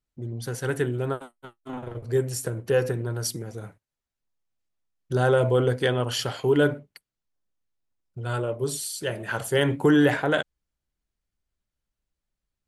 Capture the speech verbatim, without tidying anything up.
من المسلسلات اللي انا بجد استمتعت ان انا سمعتها. لا لا، بقول لك ايه، انا رشحهولك. لا لا، بص يعني حرفيا كل حلقة